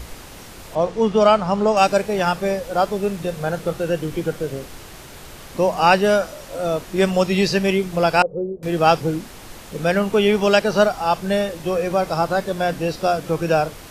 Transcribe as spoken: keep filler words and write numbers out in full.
और उस दौरान हम लोग आकर के यहाँ पे रातों दिन मेहनत करते थे, ड्यूटी करते थे। तो आज पीएम मोदी जी से मेरी मुलाकात हुई, मेरी बात हुई, तो मैंने उनको ये भी बोला कि सर आपने जो एक बार कहा था कि मैं देश का चौकीदार